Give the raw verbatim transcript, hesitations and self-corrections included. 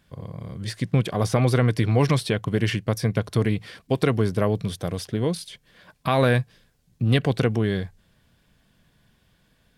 vyskytnúť, ale samozrejme tých možností, ako vyriešiť pacienta, ktorý potrebuje zdravotnú starostlivosť, ale nepotrebuje